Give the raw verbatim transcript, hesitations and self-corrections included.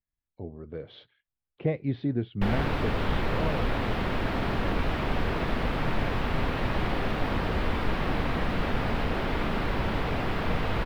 over this. Can't you see this massive